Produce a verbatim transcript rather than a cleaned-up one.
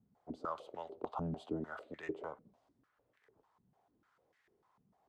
themselves multiple times during our few day trip.